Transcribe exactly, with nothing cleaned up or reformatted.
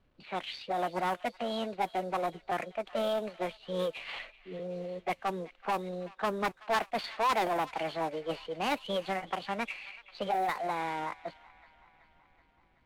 inserció laboral que tens, depèn de l'entorn que tens, de si, de com, com, com et portes fora de la presó, diguéssim, eh? Si ets una persona, o sigui, la, la,